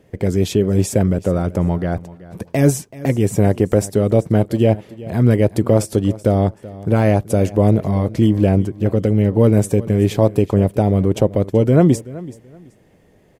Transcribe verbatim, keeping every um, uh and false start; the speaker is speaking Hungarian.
kezésével is szembe találta magát. Ez egészen elképesztő adat, mert ugye emlegettük azt, hogy itt a rájátszásban a Cleveland gyakorlatilag még a Golden State-nél is hatékonyabb támadó csapat volt, de nem biztos,